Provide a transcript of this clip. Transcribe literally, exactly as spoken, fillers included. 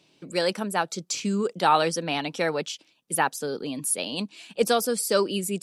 It really comes out to two dollars a manicure, which is absolutely insane. It's also so easy